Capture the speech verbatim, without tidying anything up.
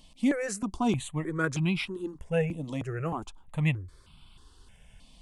Here is the place where imagination in play and later in art come in.